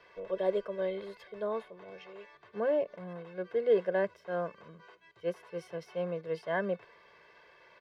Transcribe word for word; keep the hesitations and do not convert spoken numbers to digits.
Regarder comment les autres dansent, on mangeait. Мы э, любили играть э, в детстве со всеми друзьями.